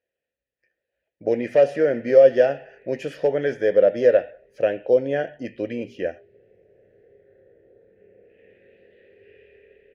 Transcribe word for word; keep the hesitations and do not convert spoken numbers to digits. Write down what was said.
Bonifacio envió allá muchos jóvenes de Baviera, Franconia y Turingia.